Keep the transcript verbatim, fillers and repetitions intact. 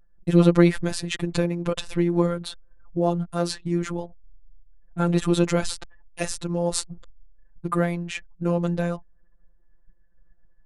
It was a brief message containing but three words, one as usual, and it was addressed Esther Mawson, The Grange, Normandale.